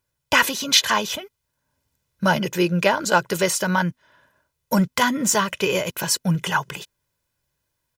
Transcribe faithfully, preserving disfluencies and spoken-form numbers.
»Darf ich ihn streicheln?« »Meinetwegen gern«, sagte Westermann. Und dann sagte er etwas unglaublich.